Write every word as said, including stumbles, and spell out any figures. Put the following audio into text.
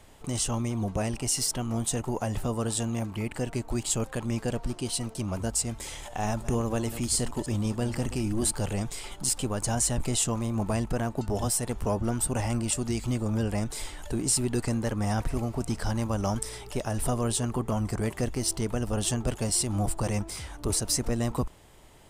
ने Xiaomi mobile के system launcher को अल्फा वर्जन में अपडेट करके क्विक शॉर्टकट मेकर एप्लीकेशन की मदद से ऐप डोर वाले फीचर को इनेबल करके यूज़ कर रहे हैं, जिसकी वजह से आपके Xiaomi मोबाइल पर आपको बहुत सारे प्रॉब्लम्स और हैंग इशू देखने को मिल रहे हैं। तो इस वीडियो के अंदर मैं आप लोगों को दिखाने वाला हूँ कि अल्फा वर्जन को डाउनग्रेड करके स्टेबल वर्जन पर कैसे मूव करें। तो सबसे पहले आपको